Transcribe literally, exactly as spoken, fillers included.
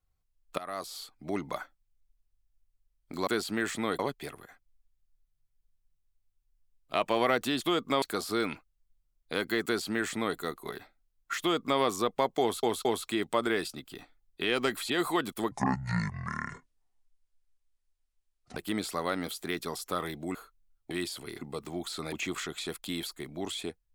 Тарас Бульба. Глава смешной. Глава первая. А поворотись, что это на вас, сын? Экой ты смешной какой. Что это на вас за поповские подрясники? Эдак все ходят в академии. Такими словами встретил старый Бульх весь своих двух сыновей, учившихся в Киевской бурсе,